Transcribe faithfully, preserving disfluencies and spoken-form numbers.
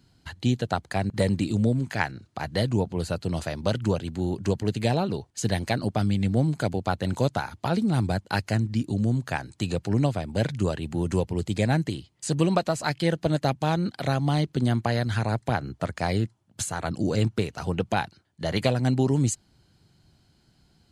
ditetapkan dan diumumkan pada dua puluh satu November dua ribu dua puluh tiga lalu. Sedangkan upah minimum kabupaten kota paling lambat akan diumumkan tiga puluh November dua ribu dua puluh tiga nanti. Sebelum batas akhir penetapan, ramai penyampaian harapan terkait besaran U M P tahun depan. Dari kalangan buruh misalnya,